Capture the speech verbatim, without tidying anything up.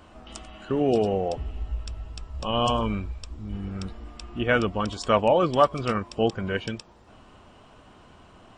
Cool. Um, he has a bunch of stuff. All his weapons are in full condition.